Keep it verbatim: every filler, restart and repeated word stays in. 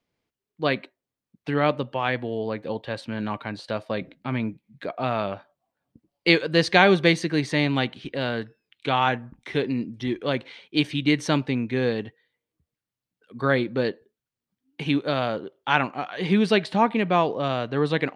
like throughout the Bible, like the Old Testament and all kinds of stuff, like, I mean, uh, it, this guy was basically saying like, uh, God couldn't do, like, if he did something good, great, but he, uh, I don't, uh, he was like talking about, uh, there was like an